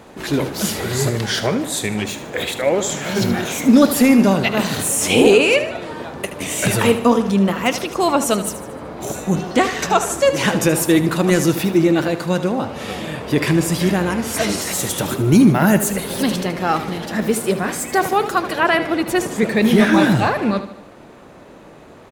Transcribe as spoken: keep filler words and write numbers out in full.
Klops. Das sehen schon ziemlich echt aus. Nur zehn Dollar. zehn? Für also, ein Originaltrikot, was sonst hundert kostet? Ja, deswegen kommen ja so viele hier nach Ecuador. Hier kann es sich jeder leisten. Das ist doch niemals echt. Ich denke auch nicht. Aber wisst ihr was? Davon kommt gerade ein Polizist. Wir können ihn ja. doch mal fragen, ob...